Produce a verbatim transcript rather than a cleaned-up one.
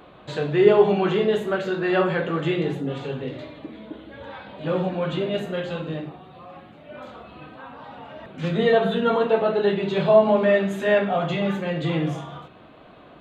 مکسچر دی یو هوموجینیس مکسچر دی یو هیټروجینیس مکسچر دی یو هوموجینیس مکسچر دی د دې لفظونه موږ ته پته لګي چې هومو مین سیم او جینس مین جینس